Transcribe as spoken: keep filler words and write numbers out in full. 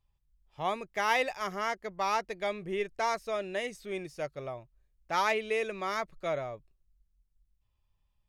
हम काल्हि अहाँक बात गम्भीरतासँ नहि सुनि सकलहुँ ताहिलेल माफ करब।